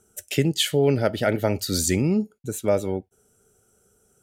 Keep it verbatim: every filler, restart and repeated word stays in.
Kind schon habe ich angefangen zu singen. Das war so